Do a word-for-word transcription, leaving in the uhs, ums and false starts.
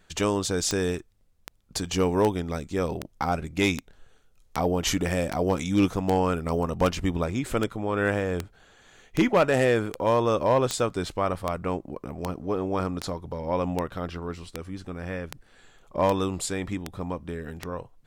Jones has said to Joe Rogan, like, yo, out of the gate, I want you to have, I want you to come on, and I want a bunch of people, like, he finna come on there and have, he about to have all the, all the stuff that Spotify don't want, wouldn't want him to talk about, all the more controversial stuff. He's gonna have all of them same people come up there and draw.